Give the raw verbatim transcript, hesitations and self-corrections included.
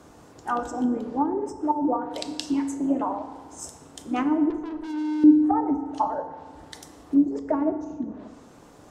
That was only one small block that you can't see at all. Now you have the funnest part. You just gotta choose.